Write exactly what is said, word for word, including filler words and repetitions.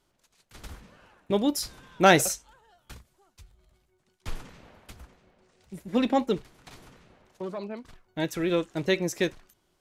No boots? Nice. Fully pumped him. Fully pumped him? I had to reload. I'm taking his kit.